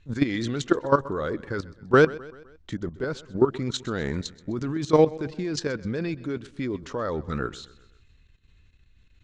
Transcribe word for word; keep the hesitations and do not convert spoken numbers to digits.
These Mister Arkwright has bred to the best working strains, with the result that he has had many good field trial winners.